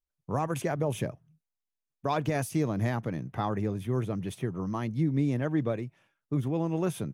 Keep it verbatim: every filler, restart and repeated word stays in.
Robert Scott Bell Show. Broadcast healing happening. Power to heal is yours. I'm just here to remind you, me, and everybody who's willing to listen